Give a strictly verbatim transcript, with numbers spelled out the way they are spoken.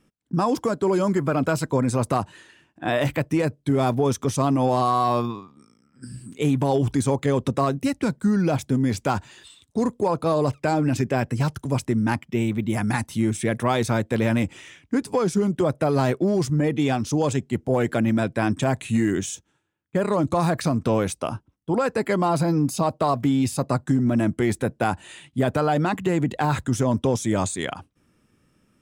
Mä uskon, että tuolla on jonkin verran tässä kohdin sellaista ehkä tiettyä, voisiko sanoa, ei vauhtisokeutta tai tiettyä kyllästymistä. Kurkku alkaa olla täynnä sitä, että jatkuvasti McDavidia, Matthewsia, Draisaitlea, niin nyt voi syntyä tällainen uusi median suosikkipoika nimeltään Jack Hughes. Kerroin kahdeksantoista. Tulee tekemään sen sata viisi sata kymmenen pistettä, ja tällainen McDavid-ähky se on tosiasia.